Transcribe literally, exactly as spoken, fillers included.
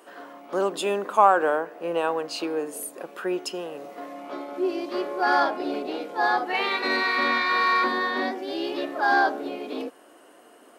Little June Carter, you know, when she was a preteen. Beautiful, beautiful brown eyes, beautiful, beautiful.